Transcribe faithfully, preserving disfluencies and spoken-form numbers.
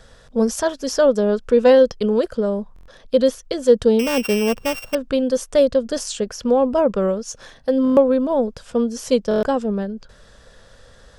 When such disorders prevailed in Wicklow, it is easy to imagine what must have been the state of districts more barbarous and more remote from the seat of government.